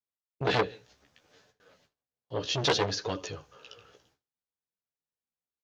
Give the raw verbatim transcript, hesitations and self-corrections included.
네. 어, 진짜 재밌을 것 같아요.